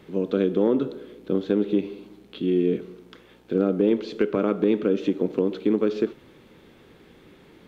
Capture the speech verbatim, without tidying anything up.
Volta Redonda, então temos que, que treinar bem, se preparar bem para esse confronto, que não vai ser